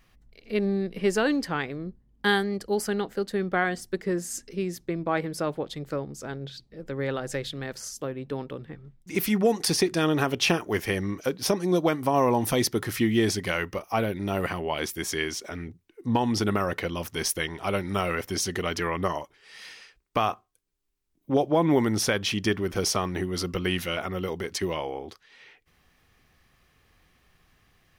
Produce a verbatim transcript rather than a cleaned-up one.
in his own time and also not feel too embarrassed because he's been by himself watching films and the realisation may have slowly dawned on him. If you want to sit down and have a chat with him, something that went viral on Facebook a few years ago, but I don't know how wise this is, and moms in America love this thing. I don't know if this is a good idea or not. But what one woman said she did with her son, who was a believer and a little bit too old,